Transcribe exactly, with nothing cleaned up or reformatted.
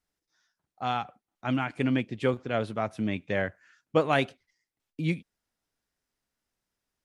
Uh, I'm not going to make the joke that I was about to make there, but like you,